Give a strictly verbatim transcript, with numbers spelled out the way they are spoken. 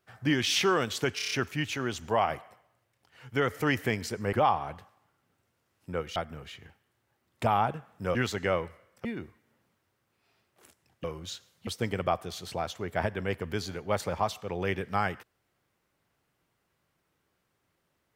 the assurance that your future is bright. There are three things that make God knows God knows you. God knows. Years ago, you knows. I was thinking about this this last week. I had to make a visit at Wesley Hospital late at night.